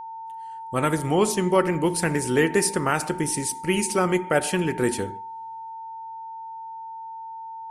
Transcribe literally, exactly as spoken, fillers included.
One of his most important books and his latest masterpiece is Pre-Islamic Persian Literature.